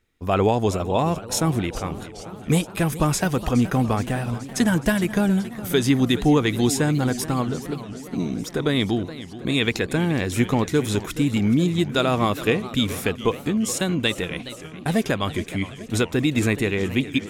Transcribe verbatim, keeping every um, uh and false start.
Valoir vos avoirs sans vous les prendre. Mais quand vous pensez à votre premier compte bancaire, tu sais, dans le temps à l'école, là, vous faisiez vos dépôts avec vos S E M dans la petite enveloppe. Hum, c'était bien beau. Mais avec le temps, ce vieux compte-là vous a coûté des milliers de dollars en frais, puis vous ne faites pas une scène d'intérêt. Avec la banque Q, vous obtenez des intérêts élevés et